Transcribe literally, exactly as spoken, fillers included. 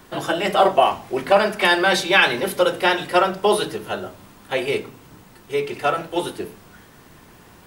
وخليت أربعة والكرنت كان ماشي، يعني نفترض كان الكرنت بوزيتيف. هلا هي هيك هيك الكرنت بوزيتيف،